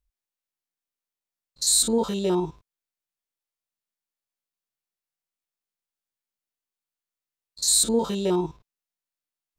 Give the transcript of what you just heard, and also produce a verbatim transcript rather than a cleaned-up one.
Souriant. Souriant.